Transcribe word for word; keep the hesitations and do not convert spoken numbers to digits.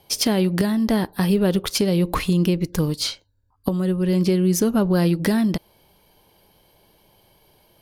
kya Uganda ahi barikukirayo kuhinga ebitookye omuri burengero izooba bwa Uganda.